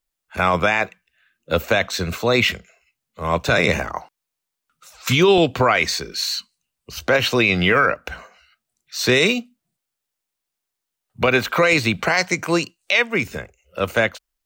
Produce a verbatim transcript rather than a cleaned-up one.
how that affects inflation. I'll tell you how. Fuel prices, especially in Europe. See? But it's crazy. Practically everything affects